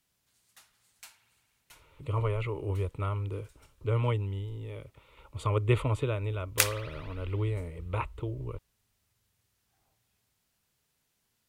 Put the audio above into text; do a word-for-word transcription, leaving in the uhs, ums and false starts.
Grand voyage au, au Vietnam de, d'un mois et demi. Euh, on s'en va défoncer l'année là-bas. On a loué un bateau.